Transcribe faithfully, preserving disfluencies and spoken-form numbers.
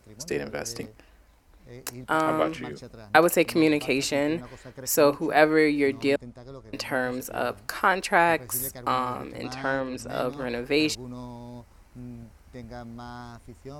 state investing? How about you? I would say communication. So whoever you're dealing with in terms of contracts, um, in terms of renovation,